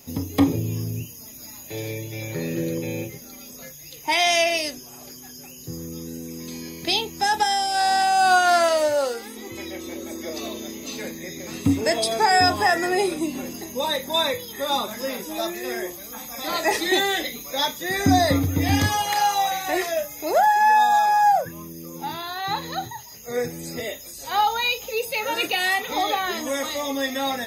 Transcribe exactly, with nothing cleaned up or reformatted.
Hey, pink bubbles! The Chaparro family. Quiet, quiet, crowd, please stop cheering. Stop cheering! Stop cheering! Yeah! Woo! Uh, Earth's hits. Oh wait, can you say that again? Hold on. We're formerly known as